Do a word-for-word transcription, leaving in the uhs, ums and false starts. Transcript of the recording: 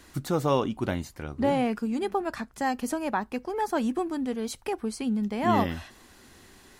붙여서 입고 다니시더라고요. 네, 그 유니폼을 각자 개성에 맞게 꾸며서 입은 분들을 쉽게 볼 수 있는데요. 예.